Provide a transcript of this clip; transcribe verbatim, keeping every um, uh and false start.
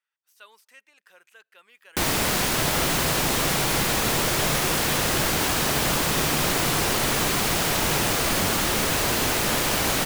संस्थेतील खर्च कमी करणे